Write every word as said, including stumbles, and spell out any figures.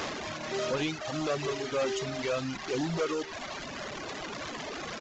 어린 감람나무가 존귀한 열매로